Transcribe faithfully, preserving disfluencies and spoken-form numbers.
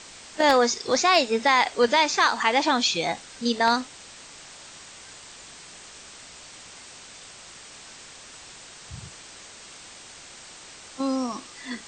对，我我现在已经在我在上，我还在上学。你呢？嗯。